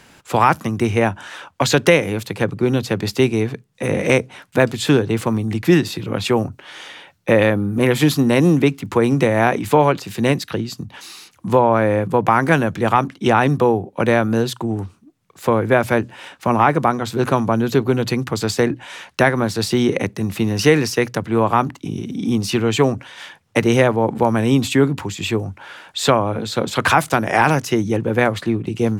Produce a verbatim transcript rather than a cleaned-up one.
forretning, det her, og så derefter kan jeg begynde at tage bestik af, hvad betyder det for min likvide situation. Men jeg synes, en anden vigtig pointe er, i forhold til finanskrisen, hvor, hvor bankerne bliver ramt i egen bog, og dermed skulle, for i hvert fald for en række bankers vedkommende, bare nødt til at begynde at tænke på sig selv, der kan man så sige, at den finansielle sektor bliver ramt i, i en situation af det her, hvor, hvor man er i en styrkeposition. Så, så, så kræfterne er der til at hjælpe erhvervslivet igennem.